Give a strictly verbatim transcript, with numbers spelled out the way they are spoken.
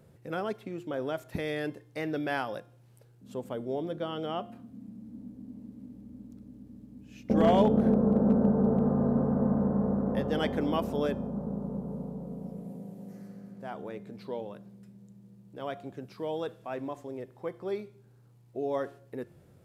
And I like to use my left hand and the mallet. So if I warm the gong up, stroke, and then I can muffle it that way, control it. Now I can control it by muffling it quickly or in a